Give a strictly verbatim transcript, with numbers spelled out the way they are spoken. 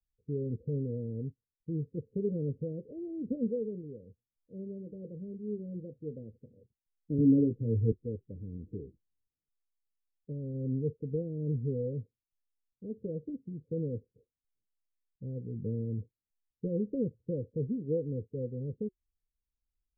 here and turn around. He's just sitting on the track, and then he turns over in the air. And then the guy behind you runs up your backside. And another car hits us behind you. And Mister Brown here, actually, I think he finished, Albert Brown. Yeah, he finished fifth, so he witnessed it, and I think